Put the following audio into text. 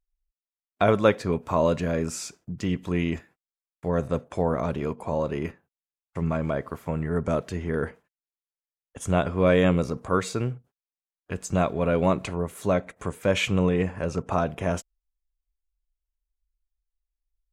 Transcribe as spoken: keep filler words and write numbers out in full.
I would like to apologize deeply for the poor audio quality from my microphone you're about to hear. It's not who I am as a person. It's not what I want to reflect professionally as a podcast.